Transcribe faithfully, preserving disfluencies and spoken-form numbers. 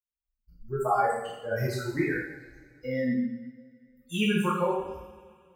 revived uh, his career. And even for Kobe,